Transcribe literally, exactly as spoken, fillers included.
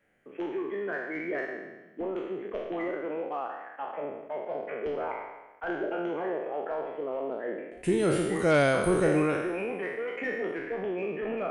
Susunod natin yan. Mula susunod ka kuya semua akan kau kau anu anu hanya kau kau sesuatu yang lain. 听友是不可不可能的。